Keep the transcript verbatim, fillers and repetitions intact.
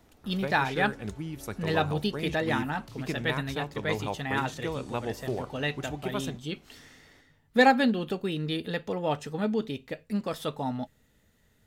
In Italia, nella boutique italiana, come sapete negli altri paesi ce n'è altre, tipo per esempio Coletta a Parigi, verrà venduto quindi l'Apple Watch come boutique in Corso Como.